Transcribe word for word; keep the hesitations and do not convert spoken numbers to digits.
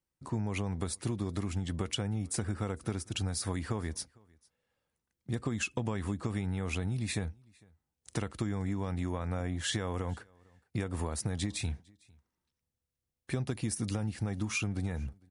może on bez trudu odróżnić baczenie i cechy charakterystyczne swoich owiec. Jako iż obaj wujkowie nie ożenili się, traktują Yuan Yuana i Xiaorong jak własne dzieci. Piątek jest dla nich najdłuższym dniem.